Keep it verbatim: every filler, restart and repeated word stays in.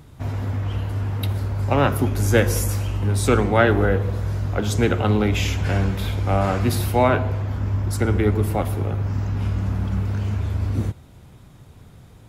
I don't know, I feel possessed in a certain way where I just need to unleash, and uh, this fight is going to be a good fight for that.